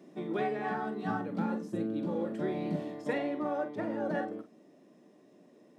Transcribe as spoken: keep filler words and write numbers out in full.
Way down yonder by the sycamore tree. Same old tale that the